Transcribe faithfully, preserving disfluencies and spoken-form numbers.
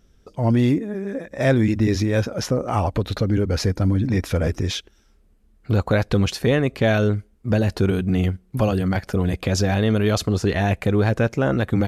ami előidézi ezt az állapotot, amiről beszéltem, hogy létfelejtés. De akkor ettől most félni kell, beletörődni, valahogyan megtanulni, kezelni, mert ugye azt mondod, hogy elkerülhetetlen, nekünk